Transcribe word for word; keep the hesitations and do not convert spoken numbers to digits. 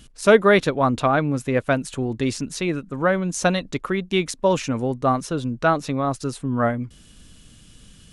So great at one time was the offence to all decency that the Roman Senate decreed the expulsion of all dancers and dancing masters from Rome.